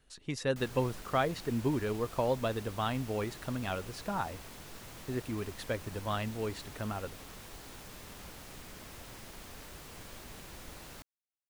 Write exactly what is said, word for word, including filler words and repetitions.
He said that both Christ and Buddha were called by the divine voice coming out of the sky, as if you would expect the divine voice to come out of the